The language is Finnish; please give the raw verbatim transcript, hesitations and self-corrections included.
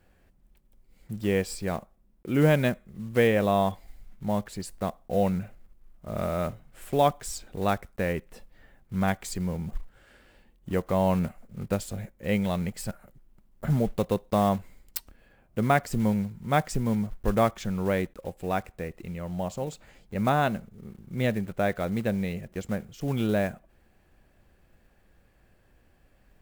Jes, ja lyhenne V L A Maxista on äh, Flux Lactate Maximum, joka on, no tässä on englanniksi, mutta tota, the maximum, maximum production rate of lactate in your muscles. Ja mä mietin tätä aikaa, että miten niin, että jos me suunnilleen